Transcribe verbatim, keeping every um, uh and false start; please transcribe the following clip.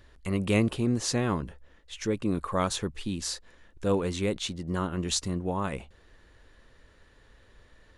And again came the sound, striking across her peace, though as yet she did not understand why.